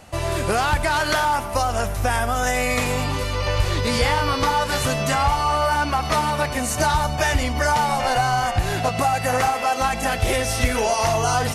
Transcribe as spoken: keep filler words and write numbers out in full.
I got love for the family. Yeah, my mother's a doll, and my father can stop any brawl. But I, a bugger up, I'd like to kiss you all. I